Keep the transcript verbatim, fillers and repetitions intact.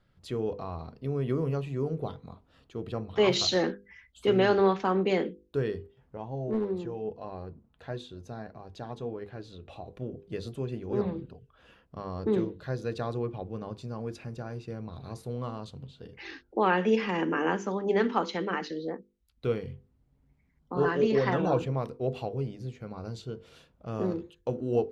就啊、因为游泳要去游泳馆嘛，就比较麻对，烦，是，就所以没有那么方便。对，然后我嗯就呃开始在啊、家周围开始跑步，也是做一些有氧运嗯动，啊、就嗯，开始在家周围跑步，然后经常会参加一些马拉松啊什么之类的。哇，厉害，马拉松，你能跑全马是不是？对，我哇，厉我我害了。能跑全马的，我跑过一次全马，但是呃嗯。呃我